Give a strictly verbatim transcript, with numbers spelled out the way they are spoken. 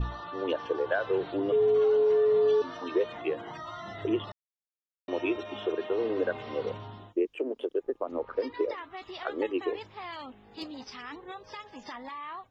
muy acelerado, uno muy bestia. Y es morir y sobre todo un gran miedo. De hecho, muchas veces van a urgencias al médico.